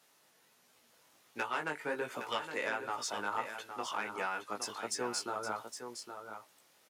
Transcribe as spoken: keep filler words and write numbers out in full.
Nach einer Quelle verbrachte er nach seiner Haft noch ein Jahr im Konzentrationslager.